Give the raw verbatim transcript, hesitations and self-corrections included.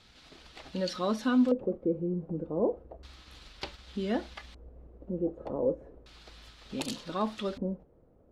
Wenn ihr es raus haben wollt, drückt ihr hier hinten drauf. Hier, dann geht es raus. Hier hinten drauf drücken